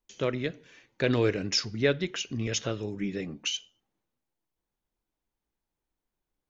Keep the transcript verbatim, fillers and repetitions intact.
història que no eren soviètics ni estatunidencs.